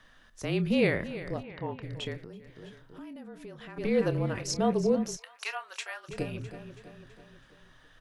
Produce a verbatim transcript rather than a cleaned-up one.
Same here, bluffed Pumpkin cheerfully. I never feel happier than when I smell the woods and get on the trail of game.